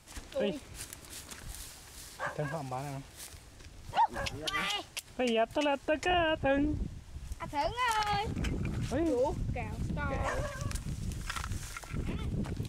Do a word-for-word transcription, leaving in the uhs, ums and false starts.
Ui. Thân hòm bán nào. Phải dập tao là tao cá thân. À Thượng ơi. Ui. Cào to.